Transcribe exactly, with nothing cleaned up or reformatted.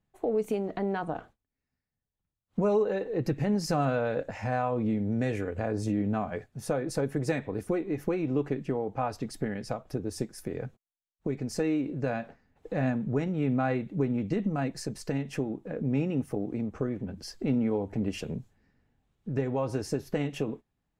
or within another? Well, it depends uh, how you measure it, as you know. So, so for example, if we, if we look at your past experience up to the sixth sphere, we can see that um, when you made, when you did make substantial, uh, meaningful improvements in your condition, there was a substantial